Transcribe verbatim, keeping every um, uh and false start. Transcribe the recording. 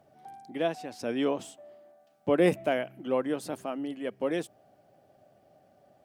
Gracias a Dios por esta gloriosa familia, por eso